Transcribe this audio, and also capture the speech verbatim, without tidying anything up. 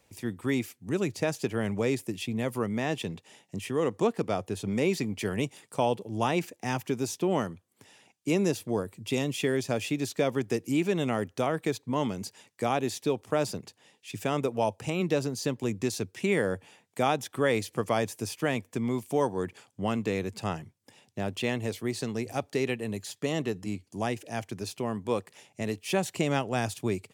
through grief really tested her in ways that she never imagined. And she wrote a book about this amazing journey called Life After the Storm. In this work, Jan shares how she discovered that even in our darkest moments, God is still present. She found that while pain doesn't simply disappear, God's grace provides the strength to move forward one day at a time. Now, Jan has recently updated and expanded the Life After the Storm book, and it just came out last week.